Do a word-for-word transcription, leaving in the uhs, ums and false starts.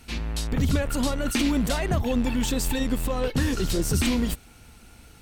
Bin ich mehr zu Horn als du in deiner Runde, du scheiß Pflegefall. Ich weiß, dass du mich